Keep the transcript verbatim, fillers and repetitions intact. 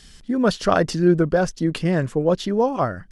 You must try to do the best you can for what you are.